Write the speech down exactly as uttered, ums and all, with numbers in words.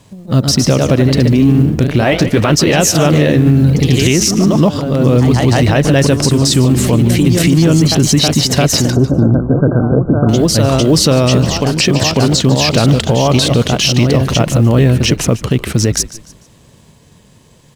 habe sie dort bei den Terminen begleitet. Wir waren zuerst waren wir in, in Dresden noch, äh, wo sie die Halbleiterproduktion von Infineon besichtigt hat. Ein großer, großer Chip-Produktionsstandort. Dort steht auch gerade eine neue Chipfabrik für sechs